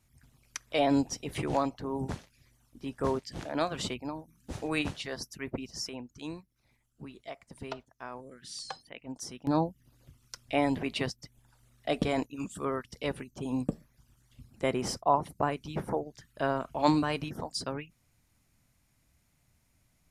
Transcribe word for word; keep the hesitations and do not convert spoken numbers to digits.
And if you want to decode another signal, we just repeat the same thing. We activate our second signal and we just again invert everything that is off by default, uh, on by default, sorry.